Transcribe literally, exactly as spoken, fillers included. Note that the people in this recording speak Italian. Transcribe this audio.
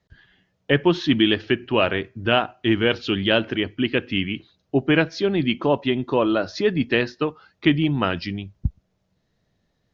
È possibile effettuare da e verso gli altri applicativi operazioni di copia-incolla sia di testo che di immagini.